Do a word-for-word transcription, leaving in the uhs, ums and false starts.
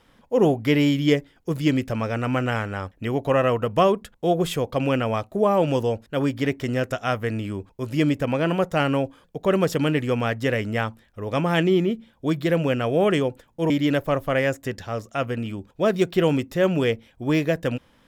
urungiriirie uthie mita magana manana ni gukora roundabout ugucoka mwena waku wa umotho na wingire Kenyatta Avenue uthie mita magana matano ukore macemanirio ma njira inya rugama hanini wingire mwena worio urungiriirie na barabara ya State House Avenue wathio kilomita imwe wigate